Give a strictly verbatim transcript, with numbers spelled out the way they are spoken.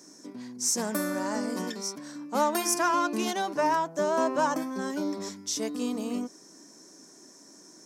sunrise. Always talking about the bottom line, checking in.